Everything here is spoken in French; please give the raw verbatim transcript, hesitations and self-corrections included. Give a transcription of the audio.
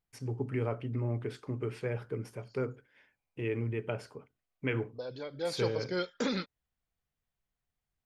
beaucoup plus rapidement que ce qu'on peut faire comme startup et nous dépasse, quoi. Mais bon, Bah, bien, bien sûr, parce c'est... que